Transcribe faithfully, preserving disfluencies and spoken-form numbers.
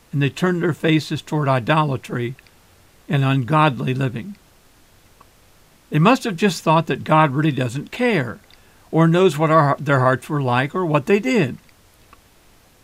and they turned their faces toward idolatry and ungodly living. They must have just thought that God really doesn't care, or knows what our, their hearts were like, or what they did.